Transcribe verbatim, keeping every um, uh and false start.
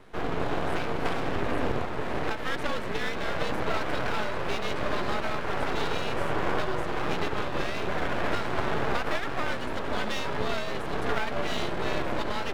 first I was very nervous, but I took advantage of a lot of opportunities that was handed my way. Um, my favorite part of this deployment was interacting with a lot of